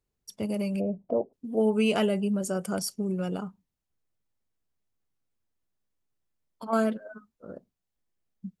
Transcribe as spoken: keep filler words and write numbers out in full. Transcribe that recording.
इस पे करेंगे तो वो भी अलग ही मजा था स्कूल वाला। और